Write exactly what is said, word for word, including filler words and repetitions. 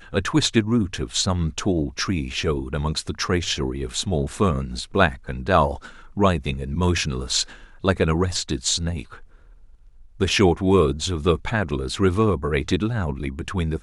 A twisted root of some tall tree showed amongst the tracery of small ferns, black and dull, writhing and motionless, like an arrested snake. The short words of the paddlers reverberated loudly between the